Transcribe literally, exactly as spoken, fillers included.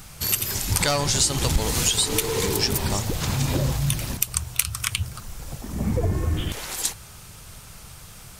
Kámo, že jsem to položil, že jsem to položil, kámo.